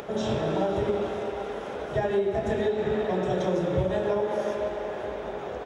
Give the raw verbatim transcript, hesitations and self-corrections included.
Gary Catherine contra Joseph Bonello.